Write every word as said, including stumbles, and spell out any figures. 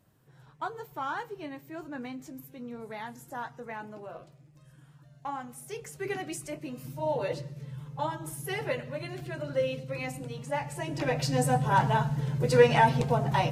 On the five, you're going to feel the momentum spin you around to start the round the world. On six, we're going to be stepping forward. On seven, we're going to feel the lead bring us in the exact same direction as our partner. We're doing our hip on eight.